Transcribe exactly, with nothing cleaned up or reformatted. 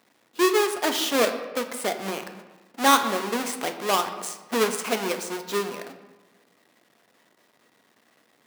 He was a short, thick-set man, not in the least like Lawrence, who was ten years his junior.